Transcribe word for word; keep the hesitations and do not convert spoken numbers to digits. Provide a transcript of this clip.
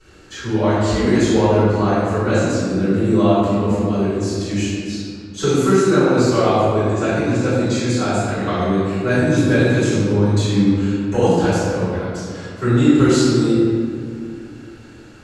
who are curious while they're applying for residency. They're meeting a lot of people from other institutions. So the first thing I want to start off with is I think there's definitely two sides to every argument, and I think there's benefits from going to both types of programs. For me personally,